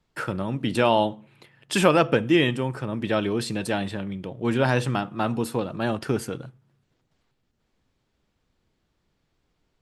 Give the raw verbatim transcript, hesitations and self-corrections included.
可能比较，至少在本地人中可能比较流行的这样一项运动，我觉得还是蛮蛮不错的，蛮有特色的。